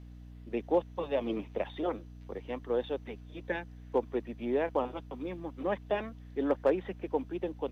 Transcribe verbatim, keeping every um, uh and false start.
de costos de administración. Por ejemplo, eso te quita competitividad cuando estos mismos no están en los países que compiten con